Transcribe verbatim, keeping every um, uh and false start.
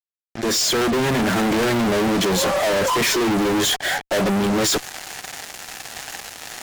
The Serbian and Hungarian languages are officially used by the municipality.